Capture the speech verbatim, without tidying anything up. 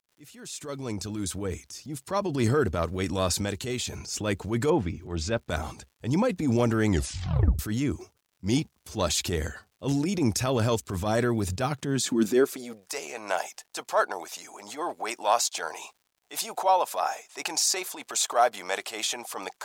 If you're struggling to lose weight, you've probably heard about weight loss medications like Wegovy or Zepbound, and you might be wondering if, for you, meet PlushCare, a leading telehealth provider with doctors who are there for you day and night to partner with you in your weight loss journey. If you qualify, they can safely prescribe you medication from the